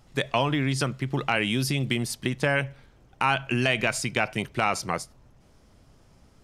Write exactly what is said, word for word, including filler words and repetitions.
the only reason people are using Beam Splitter are legacy Gatling plasmas.